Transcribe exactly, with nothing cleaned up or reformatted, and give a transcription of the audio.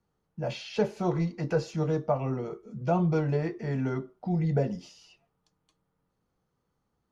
La chefferie est assurée par le Dembélé et le Koulibaly.